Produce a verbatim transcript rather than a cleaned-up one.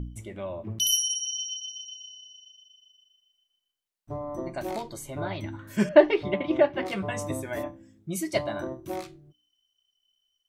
ですけど、なんかコート狭いな。左側だけマジで狭いな。ミスっちゃったな。